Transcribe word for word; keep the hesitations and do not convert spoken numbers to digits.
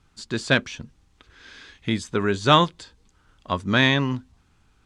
It's deception. He's the result of man